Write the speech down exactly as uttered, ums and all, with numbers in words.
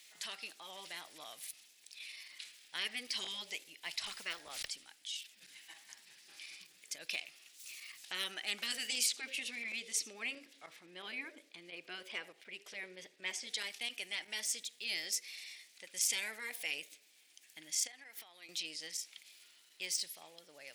talking all about love. I've been told that you, I talk about love too much. It's okay. Um, and both of these scriptures we read this morning are familiar, and they both have a pretty clear me- message, I think, and that message is that the center of our faith and the center of following Jesus is to follow the way of